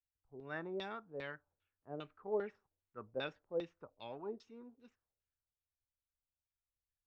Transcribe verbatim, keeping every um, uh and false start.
Plenty out there. And of course, the best place to always seem to